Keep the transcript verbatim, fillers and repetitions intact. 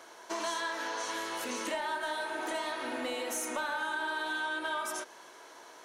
filtrada entre mis manos.